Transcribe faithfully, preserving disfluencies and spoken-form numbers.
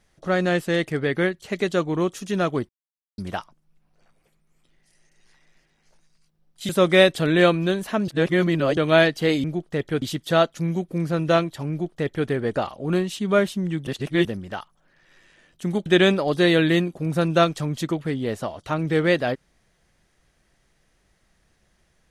우크라이나에서의 계획을 체계적으로 추진하고 있습니다. 시석의 전례 없는 삼 대규민을 정할 제인국 대표 이십 차 중국 공산당 전국 대표 대회가 오는 시월 십육일 시작됩니다. 중국들은 어제 열린 공산당 정치국 회의에서 당대회 날